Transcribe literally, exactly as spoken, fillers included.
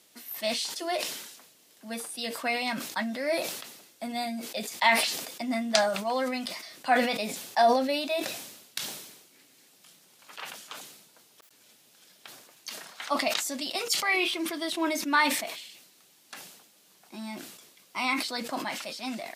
fish to it with the aquarium under it, and then it's actually, and then the roller rink part of it is elevated. Okay, so the inspiration for this one is my fish, and I actually put my fish in there.